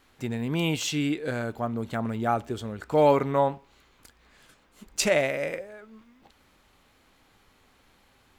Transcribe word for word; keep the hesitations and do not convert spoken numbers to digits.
tiene nemici, eh, quando chiamano gli altri usano il corno. Cioè,